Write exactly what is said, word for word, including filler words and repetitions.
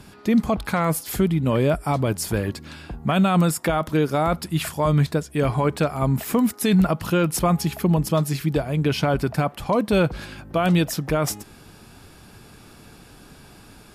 dem Podcast für die neue Arbeitswelt. Mein Name ist Gabriel Rath. Ich freue mich, dass ihr heute am fünfzehnten April zweitausendfünfundzwanzig wieder eingeschaltet habt. Heute bei mir zu Gast